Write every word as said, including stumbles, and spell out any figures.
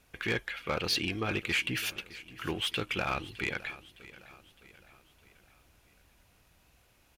Bergwerk war das ehemalige Stift Kloster Gladenberg.